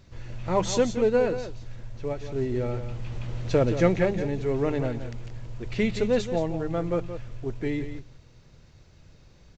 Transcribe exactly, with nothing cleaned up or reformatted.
How simple it is to actually uh, turn a junk engine into a running engine. The key to this one, remember, would be